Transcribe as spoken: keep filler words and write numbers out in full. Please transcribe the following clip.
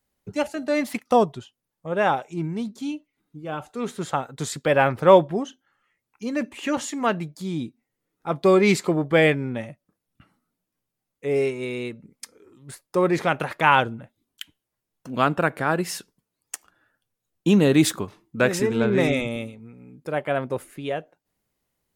Γιατί αυτό είναι το ένστικτό τους. Ωραία. Η νίκη για αυτούς τους, τους υπερανθρώπους είναι πιο σημαντική από το ρίσκο που παίρνουν, ε, το ρίσκο να τρακάρουν. Που αν τρακάρεις είναι ρίσκο. Εντάξει, ε, δεν δηλαδή... είναι τράκαρα με το Fiat.